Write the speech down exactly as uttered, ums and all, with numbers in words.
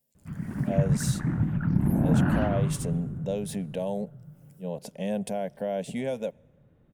as as Christ, and those who don't, you know, it's Antichrist. You have that